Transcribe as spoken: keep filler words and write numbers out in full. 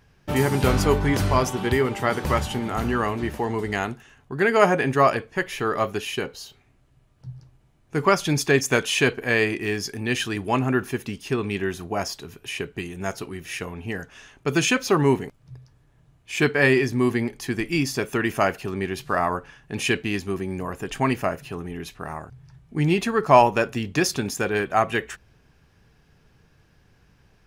If you haven't done so, please pause the video and try the question on your own before moving on. We're going to go ahead and draw a picture of the ships. The question states that ship A is initially one hundred fifty kilometers west of ship B, and that's what we've shown here. But the ships are moving. Ship A is moving to the east at thirty-five kilometers per hour, and ship B is moving north at twenty-five kilometers per hour. We need to recall that the distance that an object